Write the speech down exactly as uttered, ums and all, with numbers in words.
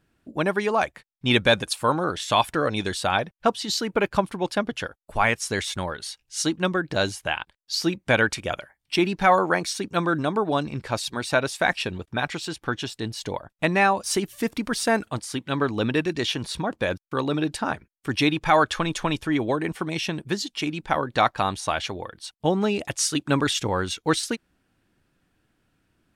whenever you like. Need a bed that's firmer or softer on either side? Helps you sleep at a comfortable temperature. Quiets their snores. Sleep Number does that. Sleep better together. J D Power ranks Sleep Number number one in customer satisfaction with mattresses purchased in-store. And now, save fifty percent on Sleep Number limited edition smart beds for a limited time. For J D Power twenty twenty-three award information, visit j d power dot com slash awards. Only at Sleep Number stores or Sleep